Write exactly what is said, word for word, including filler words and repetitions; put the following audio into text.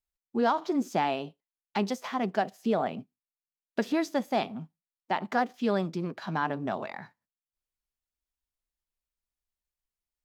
We often say, I just had a gut feeling. But here's the thing, that gut feeling didn't come out of nowhere.